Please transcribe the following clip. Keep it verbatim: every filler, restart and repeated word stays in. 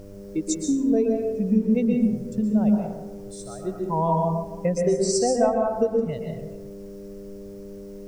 It's too late to do anything tonight, decided Tom as they set up the tent.